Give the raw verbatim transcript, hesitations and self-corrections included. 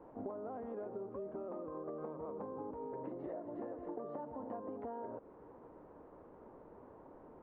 wallahi natupika Jeff Jeff ushafuta pika